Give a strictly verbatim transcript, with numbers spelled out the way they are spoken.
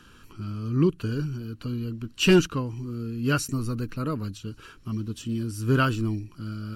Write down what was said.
luty, to jakby ciężko jasno zadeklarować, że mamy do czynienia z wyraźną